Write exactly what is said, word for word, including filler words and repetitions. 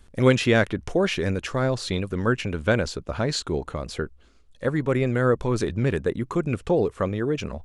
And when she acted Portia in the trial scene of The Merchant of Venice at the high school concert, everybody in Mariposa admitted that you couldn't have told it from the original.